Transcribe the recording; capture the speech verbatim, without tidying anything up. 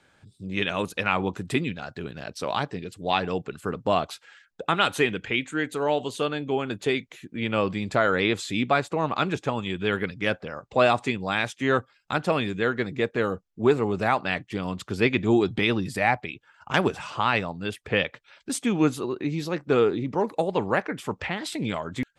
you know, and I will continue not doing that. So I think it's wide open for the Bucs. I'm not saying the Patriots are all of a sudden going to take, you know, the entire A F C by storm. I'm just telling you they're going to get there. Playoff team last year, I'm telling you they're going to get there with or without Mac Jones because they could do it with Bailey Zappi. I was high on this pick. This dude was, he's like the, he broke all the records for passing yards.